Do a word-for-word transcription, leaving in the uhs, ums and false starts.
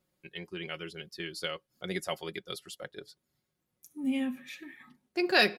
including others in it too. So I think it's helpful to get those perspectives. Yeah, for sure. I think a